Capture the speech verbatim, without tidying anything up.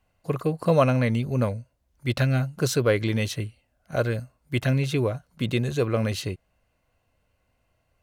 नखरखौ खोमानांनायनि उनाव बिथाङा गोसो बायग्लिनायसै आरो बिथांनि जिउआ बिदिनो जोबलांनायसै।